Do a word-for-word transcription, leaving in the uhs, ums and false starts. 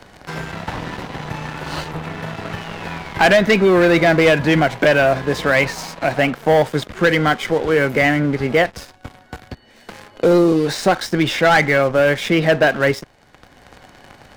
I don't think we were really going to be able to do much better this race. I think fourth is pretty much what we were gaming to get. Ooh, sucks to be Shy Girl though. She had that race.